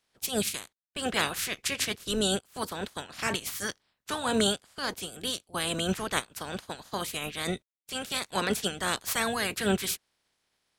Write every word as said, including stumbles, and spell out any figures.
竞选，并表示支持提名副总统哈里斯，中文名贺锦丽为民主党总统候选人。今天我们请到三位政治